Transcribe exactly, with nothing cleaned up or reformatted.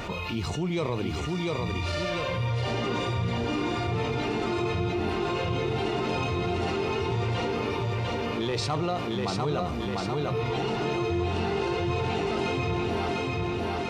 Y Julio Rodríguez. Julio Rodríguez. Les habla, les Manuela, habla, les Manuela. Habla.